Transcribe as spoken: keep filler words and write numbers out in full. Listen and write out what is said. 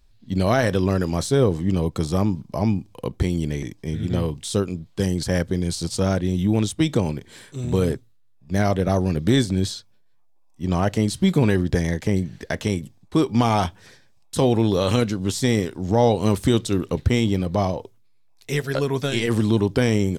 you know, I had to learn it myself, you know, because I'm I'm opinionated, and mm-hmm. you know, certain things happen in society, and you want to speak on it. Mm-hmm. But now that I run a business, you know, I can't speak on everything. I can't I can't put my total one hundred percent raw, unfiltered opinion about every little thing. Uh, every little thing